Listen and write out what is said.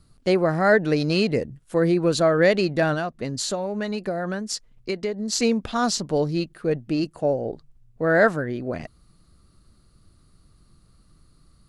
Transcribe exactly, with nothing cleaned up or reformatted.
They were hardly needed, for he was already done up in so many garments it didn't seem possible he could be cold wherever he went.